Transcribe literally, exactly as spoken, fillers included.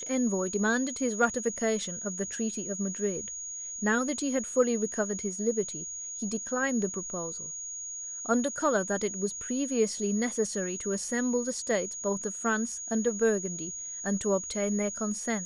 envoy demanded his ratification of the Treaty of Madrid. Now that he had fully recovered his liberty, he declined the proposal. Under colour that it was previously necessary to assemble the states both of France and of Burgundy, and to obtain their consent.